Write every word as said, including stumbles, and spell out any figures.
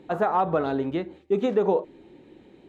ऐसा आप बना लेंगे। क्योंकि देखो